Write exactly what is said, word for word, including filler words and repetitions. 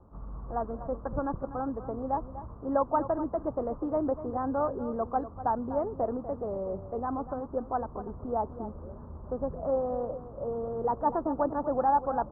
las dieciséis personas que fueron detenidas, y lo cual permite que se les siga investigando y lo cual también permite que tengamos todo el tiempo a la policía aquí. Entonces, eh, eh, la casa se encuentra asegurada por la